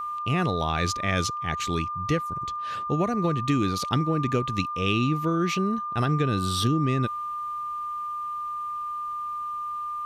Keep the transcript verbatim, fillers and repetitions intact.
analyzed as actually different. Well, what I'm going to do is I'm going to go to the A version, and I'm going to zoom in